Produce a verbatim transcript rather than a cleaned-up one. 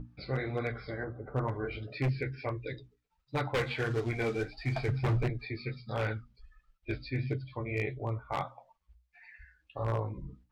It's running Linux. I have the kernel version two point six something. Not quite sure, but we know there's two point six something, two point six nine, there's two point six twenty-eight, one hot. Um,